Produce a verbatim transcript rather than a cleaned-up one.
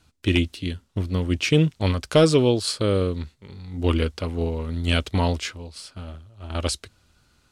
перейти в новый чин. Он отказывался, более того, не отмалчивался, а распекал